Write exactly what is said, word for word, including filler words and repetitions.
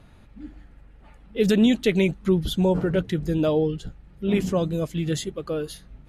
If the new technique proves more productive than the old, leapfrogging of leadership occurs.